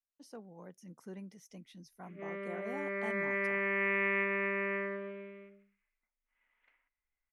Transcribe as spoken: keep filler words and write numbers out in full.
Awards, including distinctions from Bulgaria and Malta.